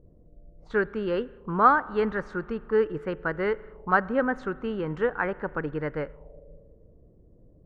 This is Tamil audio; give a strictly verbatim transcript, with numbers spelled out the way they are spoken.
ஸ்ருதியை மா என்ற ஸ்ருதிக்கு இசைப்பது மத்தியம ஸ்ருதி என்று அழைக்கப்படுகிறது.